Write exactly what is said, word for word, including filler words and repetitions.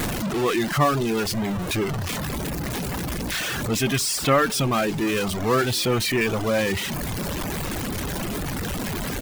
what you're currently listening to was to just start some ideas, word associate away,